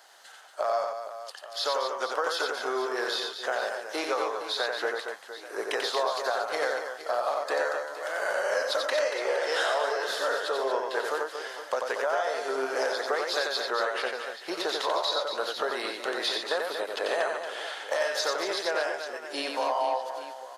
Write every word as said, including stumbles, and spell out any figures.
Uh, so the person who is kind of egocentric that gets lost down here, uh, up there, uh, it's okay, you know, sure it's a little different, but the guy who has a great sense of direction, he just lost something that's pretty, pretty significant to him. And so he's going to evolve